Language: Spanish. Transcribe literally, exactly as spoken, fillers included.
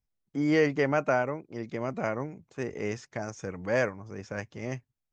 Y el que mataron, y el que mataron sí, es Cancerbero, no sé si sabes quién es.